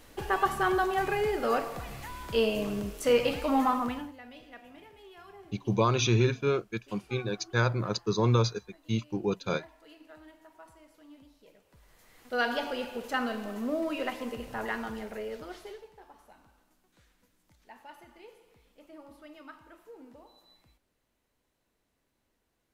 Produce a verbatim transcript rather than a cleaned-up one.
¿Qué está pasando a mi alrededor? Eh, se, es como más o menos la, la primera media hora. Die kubanische Hilfe wird von vielen Experten als besonders effektiv beurteilt. Todavía estoy escuchando el murmullo, la gente que está hablando a mi alrededor, sé lo que está pasando. La fase tres, este es un sueño más profundo.